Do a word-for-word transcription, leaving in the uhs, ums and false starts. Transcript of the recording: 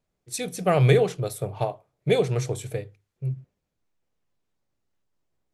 基基本上没有什么损耗，没有什么手续费。嗯。